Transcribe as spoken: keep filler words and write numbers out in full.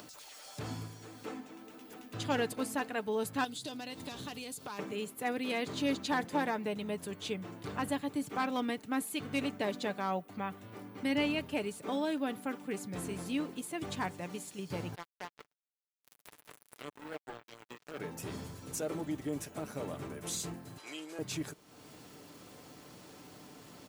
ჩხოროწყუს საკრებულოს თავმჯდომარედ გახარიას პარტიის წევრი აირჩიეს ჩართვა რამდენიმე წუთში. ყაზახეთის პარლამენტმა სიკვდილით დასჯა გააუქმა. Mariah Carey's All I Want for Christmas is You ისევ ჩარტების ლიდერი. წარმოგიდგენთ ახალ ამბებს. ნინა ჩიხ